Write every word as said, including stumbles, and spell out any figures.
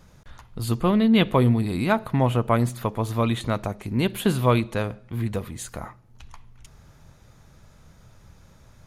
Zupełnie nie pojmuję, jak może państwo pozwolić na takie nieprzyzwoite widowiska.